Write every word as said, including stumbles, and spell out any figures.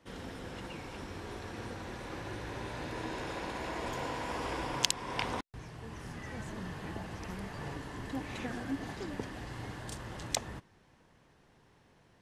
Don't turn.